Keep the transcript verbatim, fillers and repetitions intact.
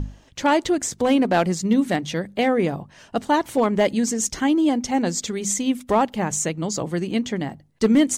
tried to explain about his new venture, Aereo, a platform that uses tiny antennas to receive broadcast signals over the Internet. DeMint's